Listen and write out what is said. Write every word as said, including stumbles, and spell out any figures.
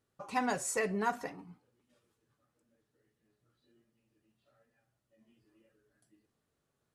Alkemist said nothing.